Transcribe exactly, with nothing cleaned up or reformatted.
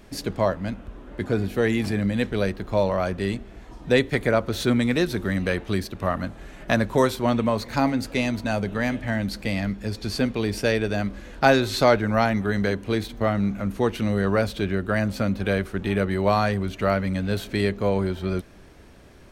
This department, because it's very easy to manipulate the caller I D, they pick it up assuming it is a Green Bay Police Department. And of course, one of the most common scams now, the grandparent scam, is to simply say to them, "Hi, this is Sergeant Ryan, Green Bay Police Department. Unfortunately, we arrested your grandson today for D W I. He was driving in this vehicle. He was with a